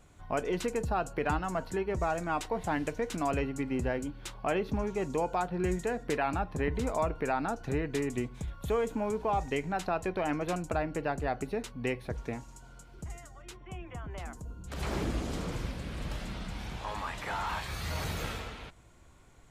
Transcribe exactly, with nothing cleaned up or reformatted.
और इसी के साथ पिराना मछली के बारे में आपको साइंटिफिक नॉलेज भी दी जाएगी। और इस मूवी के दो पार्ट रिलीज है, पिराना थ्री डी और पिराना थ्री डी डी। सो इस मूवी को आप देखना चाहते हो तो अमेजॉन प्राइम पे जाके आप इसे देख सकते हैं।